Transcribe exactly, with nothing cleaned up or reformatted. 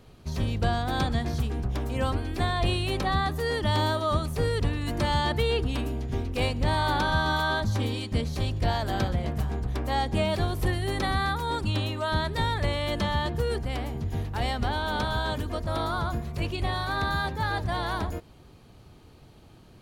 しばなしいろんないたずらをするたびに怪我して叱られた。だけど素直にはなれなくて謝ることできなかった。